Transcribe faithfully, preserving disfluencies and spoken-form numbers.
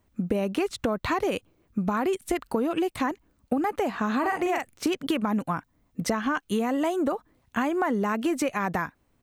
ᱵᱮᱹᱜᱮᱡᱽ ᱴᱚᱴᱷᱟᱨᱮ ᱵᱟᱹᱲᱤᱡ ᱥᱮᱫ ᱠᱚᱭᱚᱜ ᱞᱮᱠᱷᱟᱱ ᱚᱱᱟᱛᱮ ᱦᱟᱦᱟᱲᱟᱜ ᱨᱮᱭᱟᱜ ᱪᱮᱫ ᱜᱮ ᱵᱟᱹᱱᱩᱜᱼᱟ ᱡᱟᱦᱟᱸ ᱮᱭᱟᱨᱞᱟᱭᱤᱱ ᱫᱚ ᱟᱭᱢᱟ ᱞᱟᱜᱮᱡᱽᱼᱮ ᱟᱫᱟ ᱾